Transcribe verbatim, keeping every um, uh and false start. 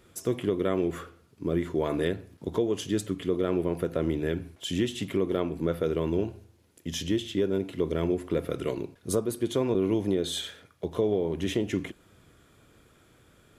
sto kilogramów marihuany, około trzydzieści kilogramów amfetaminy, trzydzieści kilogramów mefedronu i trzydzieści jeden kilogramów klefedronu. Zabezpieczono również około dziesięć